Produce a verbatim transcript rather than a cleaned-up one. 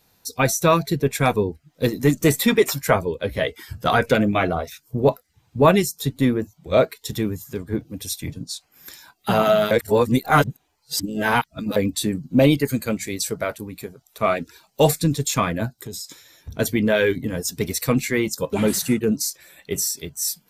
I started the travel. Uh, there's, there's two bits of travel, okay, that I've done in my life. What one is to do with work, to do with the recruitment of students. Uh, for me, now I'm going to many different countries for about a week at a time, often to China, because as we know, you know, it's the biggest country, it's got the yes. most students, it's it's